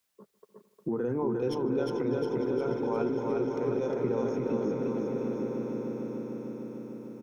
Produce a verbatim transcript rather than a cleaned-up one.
Hurrengo hauteskundeak presidenteak koalizio ezkerrak irabazi zituen.